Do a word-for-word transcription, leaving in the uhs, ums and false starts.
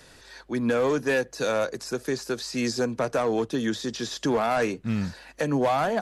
We know that uh, it's the festive season, but our water usage is too high. Mm. And why